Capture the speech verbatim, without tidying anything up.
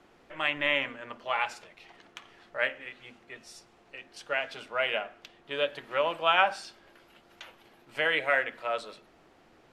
my name in the plastic, right? It, it's, it scratches right up. Do that to Gorilla Glass, very hard to cause a